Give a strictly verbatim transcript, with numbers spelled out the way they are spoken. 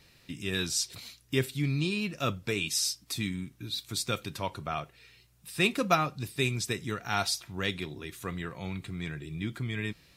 is if you need a base to for stuff to talk about, think about the things that you're asked regularly from your own community, new community.